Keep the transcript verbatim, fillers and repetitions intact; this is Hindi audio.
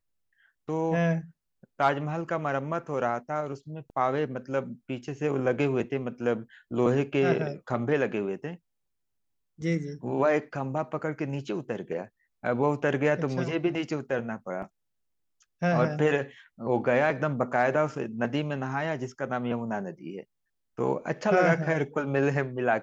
तो हाँ। ताजमहल का मरम्मत हो रहा था और उसमें पावे मतलब पीछे से वो लगे हुए थे, मतलब लोहे के हाँ हाँ। खंभे लगे हुए थे। जी जी। वह एक खंभा पकड़ के नीचे उतर गया। अब वो उतर गया तो अच्छा। मुझे भी नीचे उतरना पड़ा। हाँ और हाँ। फिर वो गया एकदम बकायदा उस नदी में नहाया जिसका नाम यमुना नदी है। तो अच्छा हाँ लगा, हाँ। खैर कुल मिले मिला